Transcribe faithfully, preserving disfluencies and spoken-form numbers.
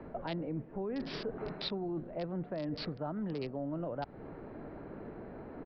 einen Impuls zu eventuellen Zusammenlegungen oder